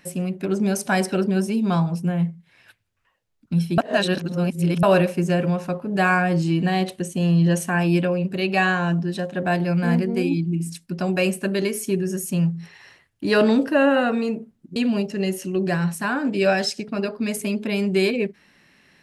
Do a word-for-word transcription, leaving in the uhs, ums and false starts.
assim, muito pelos meus pais, pelos meus irmãos, né? Enfim, já estudam em fora, fizeram uma faculdade, né? Tipo assim, já saíram empregados, já trabalham na área Uhum. deles, tipo, tão bem estabelecidos, assim. E eu nunca me vi muito nesse lugar, sabe? Eu acho que quando eu comecei a empreender,